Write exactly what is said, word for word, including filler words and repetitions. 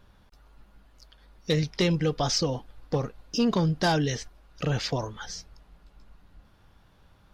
El templo pasó por incontables reformas.